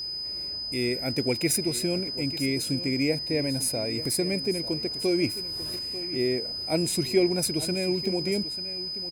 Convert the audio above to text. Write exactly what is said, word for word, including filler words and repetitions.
eh, ante cualquier situación en que su integridad esté amenazada, y especialmente en el contexto de B I F. Eh, han surgido algunas situaciones en el último tiempo